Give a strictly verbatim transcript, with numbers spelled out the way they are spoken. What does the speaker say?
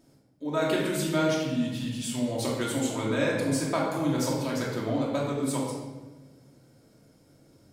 On a quelques images qui, qui, qui sont en circulation sur le net, on ne sait pas quand il va sortir exactement, on n'a pas de date de sortie.